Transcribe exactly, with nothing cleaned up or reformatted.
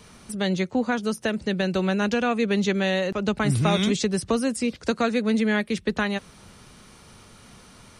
Będzie kucharz dostępny, będą menadżerowie, będziemy do Państwa mhm. oczywiście dyspozycji. Ktokolwiek będzie miał jakieś pytania.